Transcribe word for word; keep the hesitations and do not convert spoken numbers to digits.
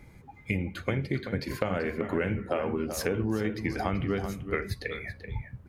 In twenty twenty-five, Grandpa will celebrate his hundredth birthday.